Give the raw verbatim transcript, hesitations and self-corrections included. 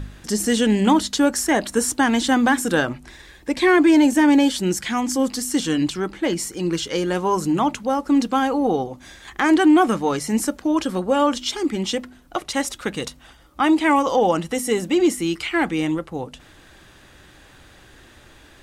Decision not to accept the Spanish ambassador. The Caribbean Examinations Council's decision to replace English A-levels not welcomed by all. And another voice in support of a World Championship of Test Cricket. I'm Carol Orr and this is B B C Caribbean Report.